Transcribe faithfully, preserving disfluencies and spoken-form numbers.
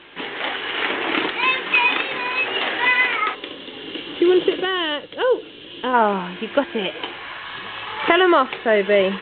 Do you want it back? Oh, oh, you got it. Tell them off, Toby.